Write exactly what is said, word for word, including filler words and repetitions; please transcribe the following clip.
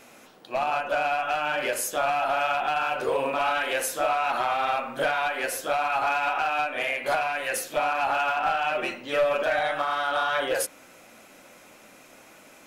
वाताय स्वाहा धूमाय स्वाहा भ्राय स्वाहा मेघाय स्वाहा विद्योतमानाय